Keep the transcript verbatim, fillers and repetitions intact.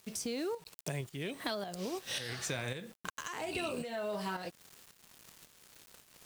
Too. Thank you. Hello. Very excited. I don't know how I